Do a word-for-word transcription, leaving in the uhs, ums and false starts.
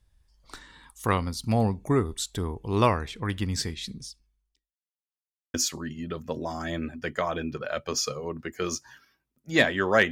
from small groups to large organizations. Misread of the line that got into the episode because, yeah, you're right.